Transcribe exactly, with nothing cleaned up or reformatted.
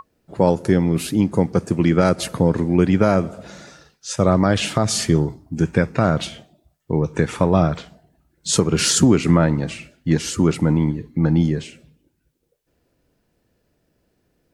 no qual temos incompatibilidades com regularidade, será mais fácil detectar ou até falar sobre as suas manhas e as suas manias.